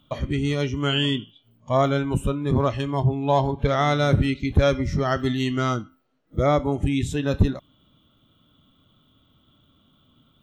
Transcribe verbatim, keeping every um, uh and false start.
وصحبه أجمعين. قال المصنف رحمه الله تعالى في كتاب شعب الإيمان: باب في صلة الأرحام.